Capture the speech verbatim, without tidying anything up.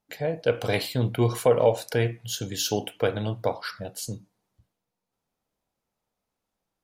Übelkeit, Erbrechen und Durchfall auftreten sowie Sodbrennen und Bauchschmerzen.